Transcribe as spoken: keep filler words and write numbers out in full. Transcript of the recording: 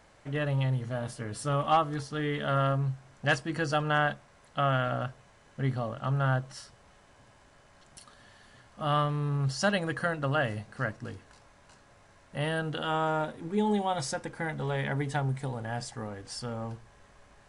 getting any faster. So obviously um, that's because I'm not uh, what do you call it I'm not um, setting the current delay correctly, and uh, we only want to set the current delay every time we kill an asteroid. So